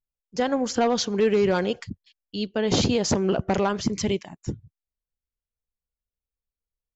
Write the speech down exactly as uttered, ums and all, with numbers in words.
Ja no mostrava el somriure irònic i pareixia parlar amb sinceritat.